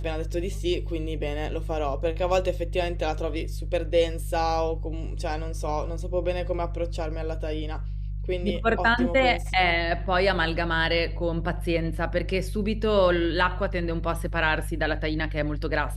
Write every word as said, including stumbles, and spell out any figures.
appena detto di sì, quindi bene, lo farò, perché a volte effettivamente la trovi super densa o com- cioè non so, non sapevo bene come approcciarmi alla taina. Quindi l'importante è poi amalgamare con pazienza, perché subito l'acqua tende un po' a separarsi dalla taina che è molto grassa.